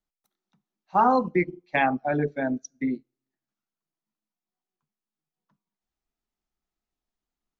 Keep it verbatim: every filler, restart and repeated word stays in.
How big can elephants be?